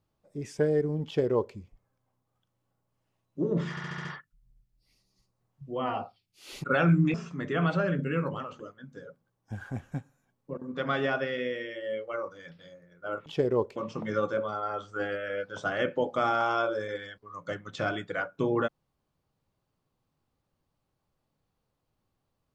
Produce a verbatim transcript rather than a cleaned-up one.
y ser un Cherokee. Uf, guau. Realmente me tira más a del Imperio Romano, seguramente. ¿eh? Por un tema ya de, bueno, de, de, de haber Cherokee. consumido temas de, de esa época, de, bueno, que hay mucha literatura.